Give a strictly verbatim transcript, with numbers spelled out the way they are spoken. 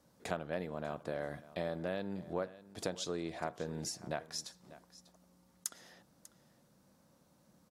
kind of anyone out there, and then what potentially happens next.